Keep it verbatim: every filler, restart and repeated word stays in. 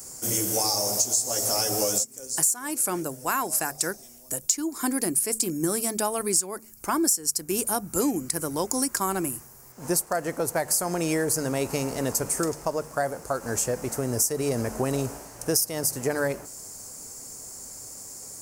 Wow, just like I was. Aside from the wow factor, the two hundred fifty million dollar resort promises to be a boon to the local economy. This project goes back so many years in the making, and it's a true public-private partnership between the city and McWhinney. This stands to generate